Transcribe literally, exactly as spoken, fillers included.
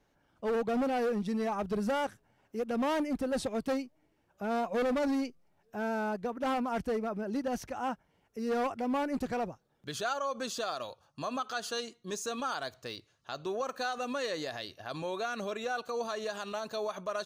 oo hogaaminayo injineer Cabdirasaaq iyo dhamaan inta la socotay culamadii gabdhaha ma artay leaderska ah iyo dhamaan inta kaleba bishaaro bishaaro ma maqashay mise ma aragtay hadduu warkaada ma yahay ha moogaan horyaalka u haya hanaanka waxbarashada